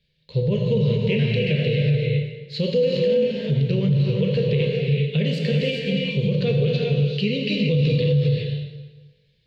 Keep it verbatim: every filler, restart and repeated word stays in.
ᱠᱷᱚᱵᱚᱨ ᱠᱚ ᱦᱟᱱᱛᱮ ᱱᱟᱛᱮ ᱠᱟᱛᱮ ᱥᱚᱫᱚᱨᱮᱫ ᱠᱟᱱ ᱩᱢᱫᱟᱣᱟᱱ ᱠᱷᱚᱵᱚᱨ ᱠᱟᱛᱮ ᱟᱹᱲᱤᱥ ᱠᱟᱛᱮ ᱤᱧ ᱠᱷᱚᱵᱚᱨ ᱠᱟᱜᱚᱡᱽ ᱠᱤᱨᱤᱧ ᱜᱤᱧ ᱵᱚᱱᱫᱚ ᱠᱮᱫᱟ।